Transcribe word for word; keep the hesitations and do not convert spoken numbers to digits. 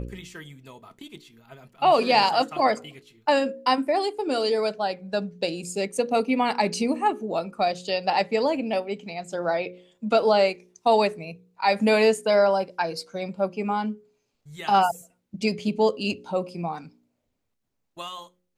pretty sure you know about Pikachu. I'm, I'm oh sure yeah, of course. I'm, I'm fairly familiar with like the basics of Pokemon. I do have one question that I feel like nobody can answer right, but like, hold with me. I've noticed there are like ice cream Pokemon. Yes. Uh, do people eat Pokemon? Well,